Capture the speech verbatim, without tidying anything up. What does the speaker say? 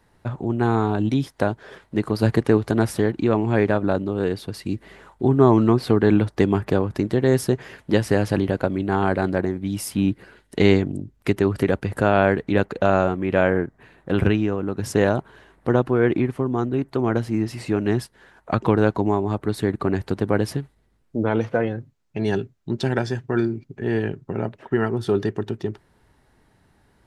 una lista de cosas que te gustan hacer y vamos a ir hablando de eso así uno a uno sobre los temas que a vos te interese, ya sea salir a caminar, andar en bici, em, que te guste ir a pescar, ir a, a mirar el río, lo que sea, para poder ir formando y tomar así decisiones acorde a cómo vamos a proceder con esto, ¿te parece? Dale, está bien. Genial. Muchas gracias por, el, eh, por la primera consulta y por tu tiempo.